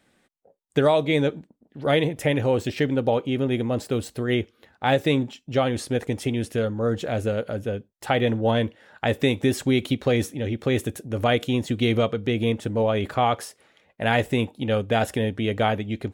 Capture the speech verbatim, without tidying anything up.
they're all getting the Ryan Tannehill is distributing the ball evenly amongst those three. I think Jonnu Smith continues to emerge as a as a tight end one. I think this week he plays, you know, he plays the, the Vikings, who gave up a big game to Mo Ali Cox, and I think, you know, that's going to be a guy that you can